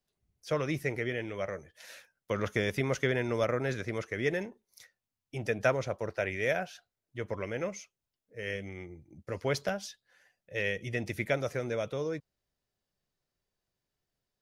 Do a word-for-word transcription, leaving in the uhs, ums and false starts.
Solo dicen que vienen nubarrones. Pues los que decimos que vienen nubarrones, decimos que vienen. Intentamos aportar ideas, yo por lo menos, eh, propuestas, eh, identificando hacia dónde va todo y